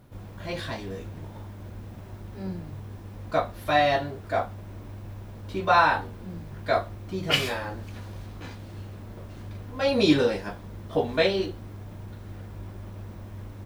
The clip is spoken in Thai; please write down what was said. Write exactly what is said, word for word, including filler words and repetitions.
ให้ใครเลยกับแฟนกับที่บ้านกับที่ทำงานไม่มีเลยครับผมไม่